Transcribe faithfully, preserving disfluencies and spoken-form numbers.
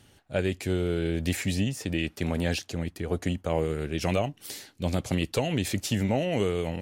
avec euh, des fusils. C'est des témoignages qui ont été recueillis par euh, les gendarmes dans un premier temps. Mais effectivement, euh,